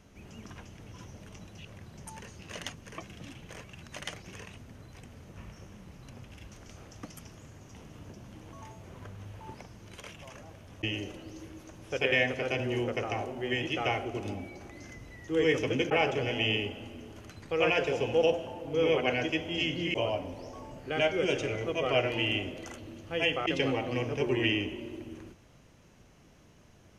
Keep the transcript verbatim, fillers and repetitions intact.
แสดงกตัญญูกตเวทิตาคุณด้วยสำนึกราชชนนีพระราชสมภพเมื่อวันอาทิตย์ที่ยี่ก่อนและเพื่อเฉลิมพระบารมีให้ที่จังหวัดนนทบุรี